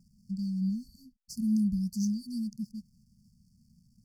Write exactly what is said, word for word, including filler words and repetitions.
Да, но все равно бывает тяжело на отдыхе.